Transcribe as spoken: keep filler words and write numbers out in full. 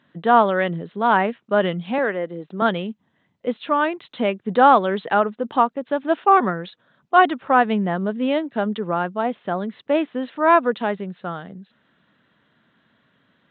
dollar in his life but inherited his money, is trying to take the dollars out of the pockets of the farmers by depriving them of the income derived by selling spaces for advertising signs.